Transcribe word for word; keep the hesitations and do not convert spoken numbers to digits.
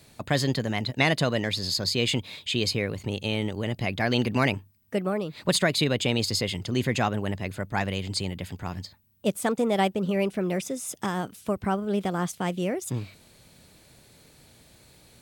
a president of the Man- Manitoba Nurses Association. She is here with me in Winnipeg. Darlene, good morning. Good morning. What strikes you about Jamie's decision to leave her job in Winnipeg for a private agency in a different province? It's something that I've been hearing from nurses uh, for probably the last five years. Mm.